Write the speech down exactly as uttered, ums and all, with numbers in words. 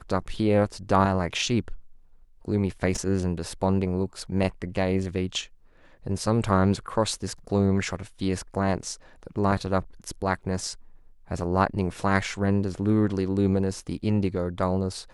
flocked up here to die like sheep. Gloomy faces and desponding looks met the gaze of each, and sometimes across this gloom shot a fierce glance that lighted up its blackness, as a lightning flash renders luridly luminous the indigo dullness